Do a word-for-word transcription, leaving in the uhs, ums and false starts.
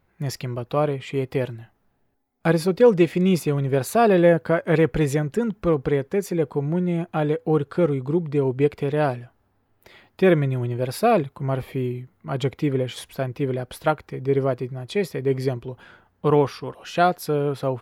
neschimbătoare și eterne. Aristotel definise universalele ca reprezentând proprietățile comune ale oricărui grup de obiecte reale. Termenii universali, cum ar fi adjectivele și substantivele abstracte derivate din acestea, de exemplu, roșu, roșeață sau